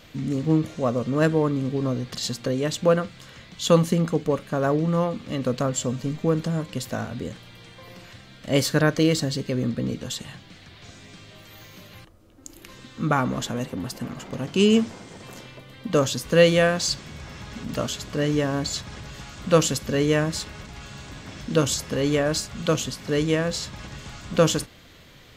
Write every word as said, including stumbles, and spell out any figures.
ningún jugador nuevo, ninguno de tres estrellas. Bueno, son cinco por cada uno, en total son cincuenta, que está bien. Es gratis, así que bienvenido sea. Vamos a ver qué más tenemos por aquí. Dos estrellas, dos estrellas, dos estrellas, dos estrellas, dos estrellas, dos estrellas.